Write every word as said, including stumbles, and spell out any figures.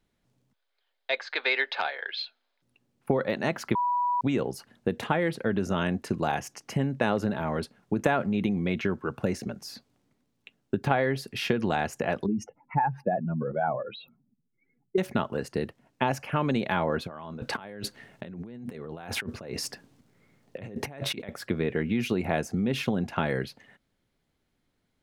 Excavator tires. For an excavator wheels, the tires are designed to last ten thousand hours without needing major replacements. The tires should last at least half that number of hours. If not listed, ask how many hours are on the tires and when they were last replaced. A Hitachi excavator usually has Michelin tires